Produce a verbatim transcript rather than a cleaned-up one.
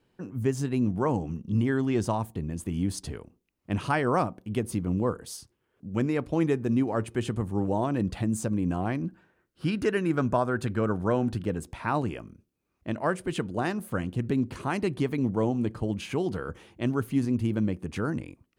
aren't visiting Rome nearly as often as they used to. And higher up, it gets even worse. When they appointed the new Archbishop of Rouen in ten seventy-nine, he didn't even bother to go to Rome to get his pallium. And Archbishop Lanfranc had been kind of giving Rome the cold shoulder and refusing to even make the journey.